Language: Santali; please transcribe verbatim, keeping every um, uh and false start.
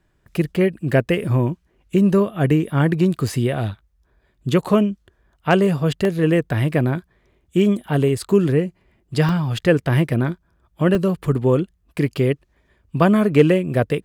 ᱠᱨᱤᱠᱮᱴ ᱜᱟᱛᱮᱜ ᱦᱚᱸ ᱤᱧ ᱫᱚ ᱟᱹᱰᱤ ᱟᱸᱴ ᱜᱤᱧ ᱠᱩᱥᱤᱭᱟᱜᱼᱟ᱾ ᱡᱚᱠᱷᱚᱱ ᱟᱞᱮ ᱦᱳᱥᱴᱮᱞ ᱨᱮᱞᱮ ᱛᱟᱦᱮᱸ ᱠᱟᱱᱟ, ᱤᱧ ᱟᱞᱮ ᱤᱥᱠᱩᱞ ᱨᱮ ᱡᱟᱦᱟᱸ ᱦᱳᱥᱴᱮᱞ ᱛᱟᱦᱮᱸ ᱠᱟᱱᱟ, ᱚᱸᱰᱮ ᱫᱚ ᱯᱷᱩᱴᱵᱚᱞ, ᱠᱨᱤᱠᱮᱴ ᱵᱟᱱᱟᱨ ᱜᱮᱞᱮ ᱜᱟᱛᱮᱜ